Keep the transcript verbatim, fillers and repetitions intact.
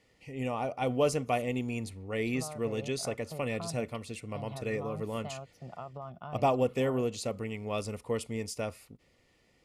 you know, I, I wasn't by any means raised religious. Like, it's funny, I just had a conversation with my mom today over lunch about what their religious upbringing was. And of course, me and Steph,